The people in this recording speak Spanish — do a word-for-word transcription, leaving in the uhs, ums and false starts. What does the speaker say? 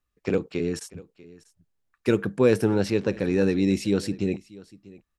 creo que es, creo que puedes tener una cierta calidad de vida y sí o sí tiene